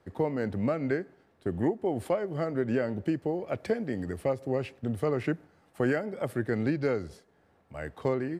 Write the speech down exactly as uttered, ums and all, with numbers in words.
comment Monday to a group of five hundred young people attending the first Washington Fellowship for Young African Leaders. My colleague,